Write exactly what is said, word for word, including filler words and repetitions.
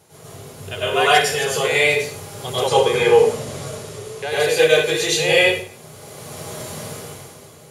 And relax hands on hands on top of the elbow. Guys, say that position in.